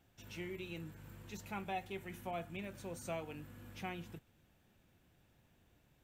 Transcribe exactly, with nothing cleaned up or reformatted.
duty and just come back every five minutes or so and change the